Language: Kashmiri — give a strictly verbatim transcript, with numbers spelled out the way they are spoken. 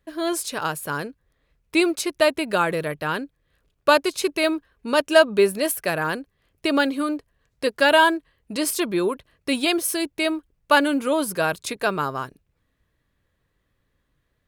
ہٲنٛز چھِ آسان تِم چھِ تتہِ گاڈٕ رٹان پتہٕ چھِ تِم مطلب بِزنٮ۪س کران تِمن ہُنٛد تہٕ کران ڈسٹربیوٗٹ تہٕ ییٚمہِ سۭتۍ تِم پنُن روزگار چھِ کماوان۔